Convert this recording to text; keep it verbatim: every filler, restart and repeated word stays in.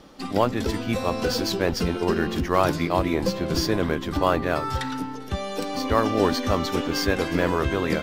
Wanted to keep up the suspense in order to drive the audience to the cinema to find out. Star Wars comes with a set of memorabilia,